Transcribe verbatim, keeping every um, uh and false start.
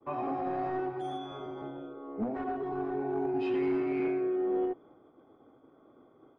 Om Shri